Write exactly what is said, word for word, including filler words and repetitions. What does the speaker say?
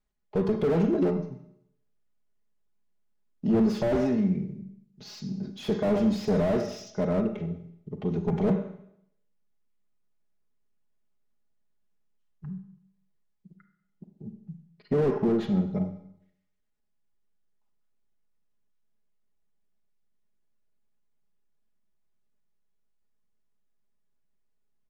Pode ter que pegar ajoelhando. E eles fazem checagem de cerais, caralho, pra, pra poder comprar. Que loucura isso, né, cara?